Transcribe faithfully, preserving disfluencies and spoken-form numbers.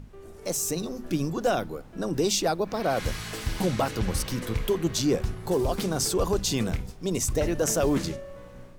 é sem um pingo d'água. Não deixe água parada. Combata o mosquito todo dia. Coloque na sua rotina. Ministério da Saúde.